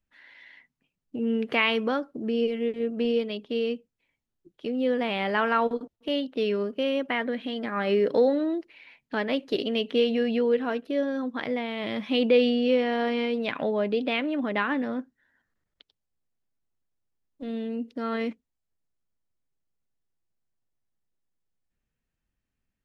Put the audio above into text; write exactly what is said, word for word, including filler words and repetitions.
cai bớt bia bia này kia, kiểu như là lâu lâu cái chiều cái ba tôi hay ngồi uống rồi nói chuyện này kia vui vui thôi, chứ không phải là hay đi uh, nhậu rồi đi đám như hồi đó nữa. Ừ, rồi